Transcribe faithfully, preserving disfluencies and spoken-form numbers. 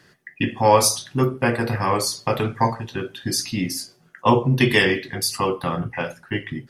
He paused, looked back at the house, but then pocketed his keys, opened the gate and strode down the path quickly.